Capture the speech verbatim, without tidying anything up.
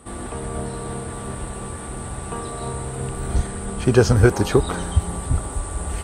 She doesn't hurt the chook.